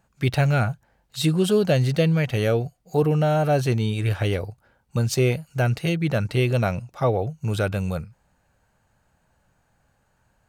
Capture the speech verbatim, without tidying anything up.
बिथाङा जिगुजौ दाइनजिदाइन मायथाइयाव अरुणा राजेनि रिहाईयाव मोनसे दान्थे-बिदान्थे गोनां फावआव नुजादोंमोन।